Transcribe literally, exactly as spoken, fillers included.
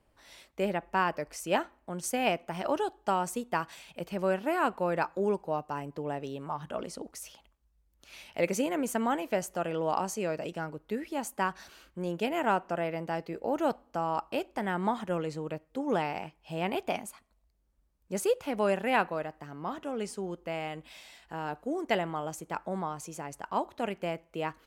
tehdä päätöksiä, on se, että he odottaa sitä, että he voi reagoida ulkoapäin tuleviin mahdollisuuksiin. Eli siinä, missä manifestori luo asioita ikään kuin tyhjästä, niin generaattoreiden täytyy odottaa, että nämä mahdollisuudet tulee heidän eteensä. Ja sitten he voi reagoida tähän mahdollisuuteen äh, kuuntelemalla sitä omaa sisäistä auktoriteettia